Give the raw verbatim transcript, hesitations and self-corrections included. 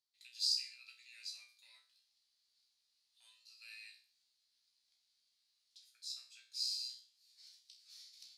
and just see the other videos I've got on there, different subjects.